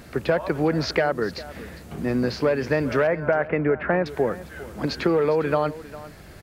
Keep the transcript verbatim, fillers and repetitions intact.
protective wooden scabbards. And the sled is then dragged back into a transport. Once two are loaded on,